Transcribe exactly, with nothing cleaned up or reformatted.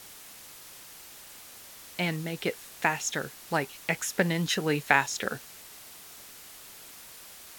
and make it faster, like exponentially faster.